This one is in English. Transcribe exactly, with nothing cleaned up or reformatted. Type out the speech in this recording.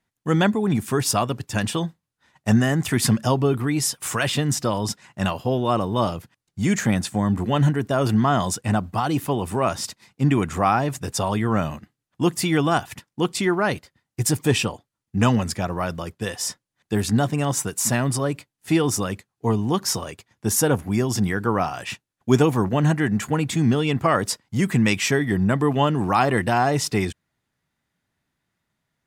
Remember when you first saw the potential? And then through some elbow grease, fresh installs, and a whole lot of love, you transformed one hundred thousand miles and a body full of rust into a drive that's all your own. Look to your left. Look to your right. It's official. No one's got a ride like this. There's nothing else that sounds like, feels like, or looks like the set of wheels in your garage. With over one hundred twenty-two million parts, you can make sure your number one ride or die stays